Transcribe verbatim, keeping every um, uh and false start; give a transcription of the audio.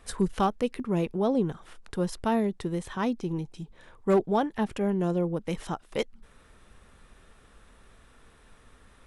who thought they could write well enough to aspire to this high dignity wrote one after another what they thought fit.